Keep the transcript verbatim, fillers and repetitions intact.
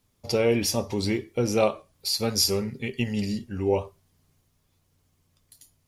Quant à elle s'imposer Åsa Svansson et Emilie Loit.